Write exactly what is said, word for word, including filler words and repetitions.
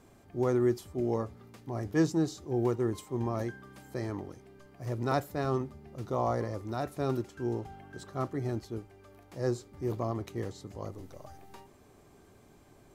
whether it's for my business or whether it's for my family. I have not found a guide, I have not found a tool as comprehensive as the Obamacare Survival Guide.